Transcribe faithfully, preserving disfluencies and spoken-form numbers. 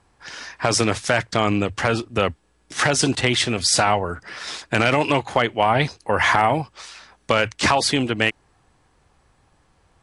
has an effect on the pres the presentation of sour, and I don't know quite why or how, but calcium to make